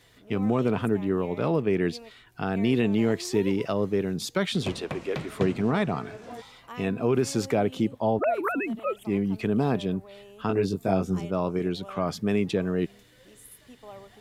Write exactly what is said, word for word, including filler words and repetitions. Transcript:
You know, more than one hundred year old elevators uh, need a New York City elevator inspection certificate before you can ride on it. And Otis has got to keep all, you know, you can imagine, hundreds of thousands of elevators across many generations.